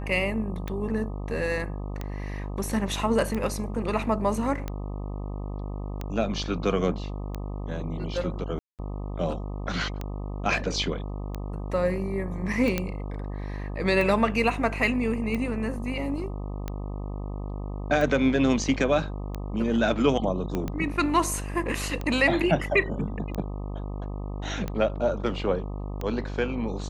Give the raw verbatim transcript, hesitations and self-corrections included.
كان بطولة آه، بص انا مش حافظة اسامي بس ممكن نقول احمد مظهر. لا مش للدرجة دي، يعني مش للدرجة. للدرجة. اه احدث شوية. طيب من اللي هما جيل احمد حلمي وهنيدي والناس دي يعني. اقدم منهم سيكا بقى، مين اللي قبلهم على طول؟ مين في النص؟ الليمبي. لا اقدم شوية، اقول لك فيلم